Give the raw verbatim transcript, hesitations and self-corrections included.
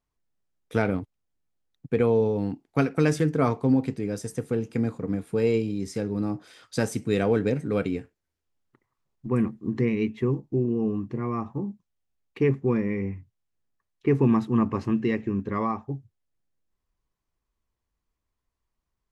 Claro, pero ¿cuál, cuál ha sido el trabajo como que tú digas, este fue el que mejor me fue y si alguno, o sea, si pudiera volver, lo haría? Bueno, de hecho, hubo un trabajo que fue, que fue más una pasantía que un trabajo.